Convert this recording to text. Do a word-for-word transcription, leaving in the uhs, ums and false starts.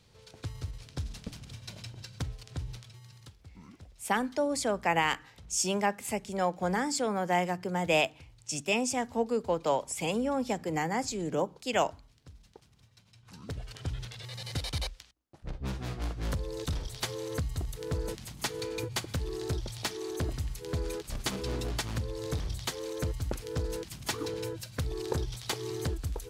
山東省から進学先の湖南省の大学まで自転車漕ぐことせんよんひゃくななじゅうろっキロ。